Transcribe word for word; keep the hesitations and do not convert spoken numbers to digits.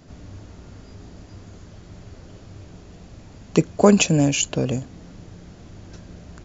ты конченная что ли